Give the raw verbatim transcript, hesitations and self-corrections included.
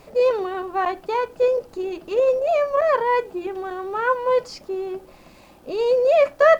Родимого тятеньки и не мы родимы мамочки, и никто